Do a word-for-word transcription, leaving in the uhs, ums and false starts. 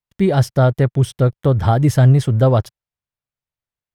आसता तें पुस्तक तो धा दिसांनी सुद्दां वाचता.